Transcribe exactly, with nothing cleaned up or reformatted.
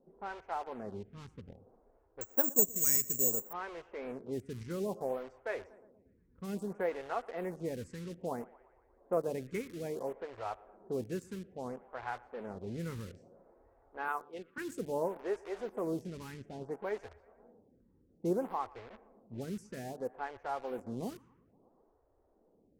time travel may be possible. The simplest way to build a time machine is to drill a hole in space. Concentrate enough energy at a single point so that a gateway opens up to a distant point, perhaps in another universe. Now, in principle, this is a solution of Einstein's equations. Stephen Hawking once said that time travel is not